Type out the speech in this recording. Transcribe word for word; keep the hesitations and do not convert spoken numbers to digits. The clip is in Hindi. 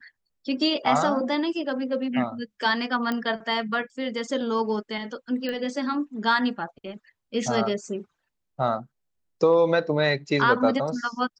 क्योंकि ऐसा हाँ होता है ना कि कभी कभी हाँ गाने का मन करता है, बट फिर जैसे लोग होते हैं तो उनकी वजह से हम गा नहीं पाते हैं, इस हाँ वजह से। हाँ। तो मैं तुम्हें एक चीज आप मुझे बताता हूँ। थोड़ा बहुत